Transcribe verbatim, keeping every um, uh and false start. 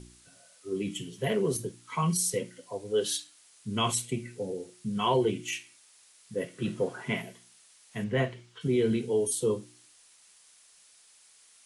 uh, religions. That was the concept of this Gnostic or knowledge that people had. And that clearly also